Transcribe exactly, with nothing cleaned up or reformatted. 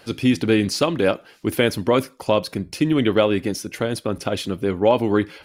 appears to be in some doubt, with fans from both clubs continuing to rally against the transplantation of their rivalry